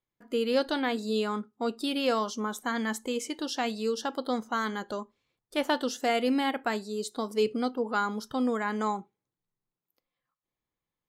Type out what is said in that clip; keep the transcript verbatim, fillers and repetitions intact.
κτίριο των Αγίων, ο Κύριος μας θα αναστήσει τους Αγίους από τον θάνατο και θα τους φέρει με αρπαγή στο δείπνο του γάμου στον ουρανό.